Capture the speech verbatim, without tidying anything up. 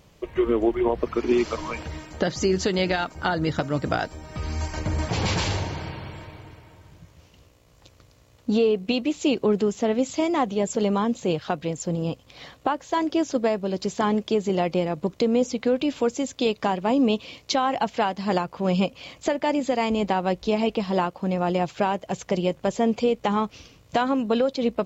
जो है वो भी वहाँ पर कर रही है कार्रवाई। तफसील सुनिएगा आलमी खबरों के बाद। ये बीबीसी उर्दू सर्विस है। नादिया सुलेमान से खबरें सुनिए। पाकिस्तान के सूबे बलोचिस्तान के जिला डेरा बुगटी में सिक्योरिटी फोर्सेस की एक कार्रवाई में चार अफराद हलाक हुए हैं। सरकारी जराये ने दावा किया है कि हलाक होने वाले अफराद अस्करियत पसंद थे, ताहम बलोच